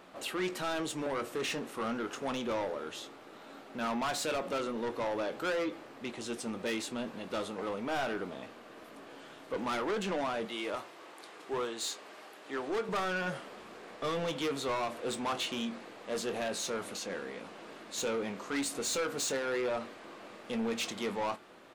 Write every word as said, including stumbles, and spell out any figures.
three times more efficient for under twenty dollars. Now my setup doesn't look all that great because it's in the basement and it doesn't really matter to me. But my original idea was your wood burner only gives off as much heat as it has surface area. So increase the surface area in which to give off